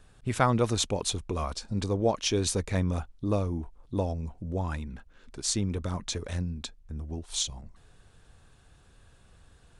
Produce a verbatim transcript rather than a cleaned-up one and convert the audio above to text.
He found other spots of blood, and to the watchers there came a low, long whine that seemed about to end in the wolf song.